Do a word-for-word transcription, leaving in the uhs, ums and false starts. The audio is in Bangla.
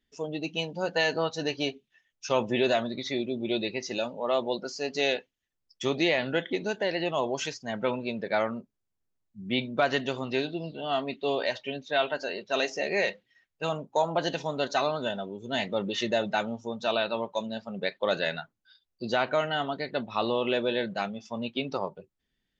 ফোন যদি কিনতে হয় তাহলে তো হচ্ছে দেখি সব ভিডিওতে, আমি তো কিছু ইউটিউব ভিডিও দেখেছিলাম, ওরা বলতেছে যে যদি অ্যান্ড্রয়েড কিনতে হয় তাহলে যেন অবশ্যই স্ন্যাপড্রাগন কিনতে, কারণ বিগ বাজেট যখন, যেহেতু তুমি, আমি তো এস টোয়েন্টি থ্রি আলট্রা চালাইছি আগে, তখন কম বাজেটে ফোন তো আর চালানো যায় না, বুঝো না, একবার বেশি দামি ফোন চালায় তো আবার কম দামি ফোন ব্যাক করা যায় না। তো যার কারণে আমাকে একটা ভালো লেভেলের দামি ফোনই কিনতে হবে।